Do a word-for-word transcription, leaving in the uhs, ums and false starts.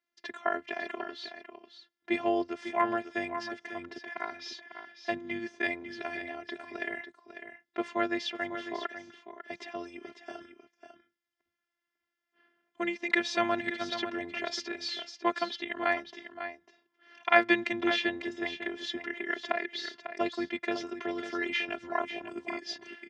to carved idols. Behold, the former things have come to pass, and new things I now declare. Before they spring forth, I tell you of them. When you think of someone who comes to bring justice, what comes to your mind? I've been conditioned to think of superhero types, likely because of the proliferation of Marvel movies,